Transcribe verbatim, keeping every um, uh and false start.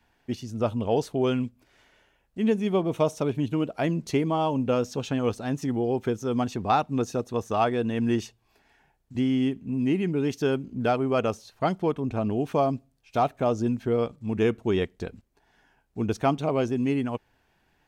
wichtigsten Sachen rausholen. Intensiver befasst habe ich mich nur mit einem Thema und das ist wahrscheinlich auch das Einzige, worauf jetzt manche warten, dass ich dazu was sage, nämlich die Medienberichte darüber, dass Frankfurt und Hannover startklar sind für Modellprojekte. Und das kam teilweise in Medien auch